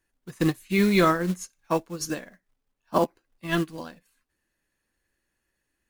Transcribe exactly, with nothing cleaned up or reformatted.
Within a few yards, help was there. Help and life.